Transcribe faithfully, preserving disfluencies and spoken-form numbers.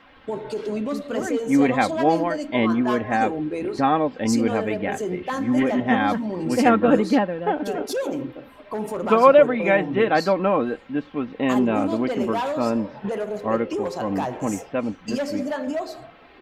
Porque tuvimos presencia You would no have solamente Walmart, de and you would comandantes de have bomberos, McDonald's, and you would sino de have a gas station. You representantes de wouldn't have algunos They all go municipios together, that's que right. quieren conformar So su whatever you cuerpo de guys did, I bomberos. don't know. Th- This was in uh, the Algunos Wickenburg delegados Sun de los article respectivos from the alcaldes. twenty-seventh Y this eso es week. grandioso.